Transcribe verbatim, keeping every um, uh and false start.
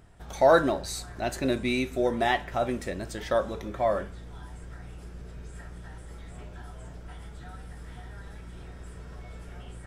Cardinals. That's going to be for Matt Covington. That's a sharp-looking card.